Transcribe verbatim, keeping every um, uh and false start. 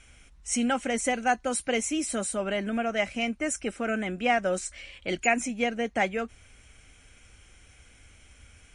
Sin ofrecer datos precisos sobre el número de agentes que fueron enviados, el canciller detalló